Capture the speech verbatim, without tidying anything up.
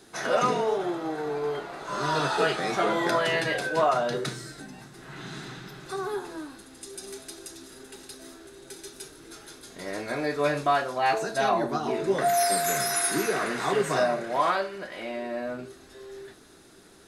Oh! Wait, Tomoland it was. And I'm gonna go ahead and buy the last Let's bell. One of them. We are out of bounds. One and